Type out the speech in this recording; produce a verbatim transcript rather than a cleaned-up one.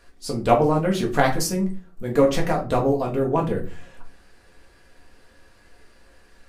some double unders, you're practicing, then go check out Double Under Wonder.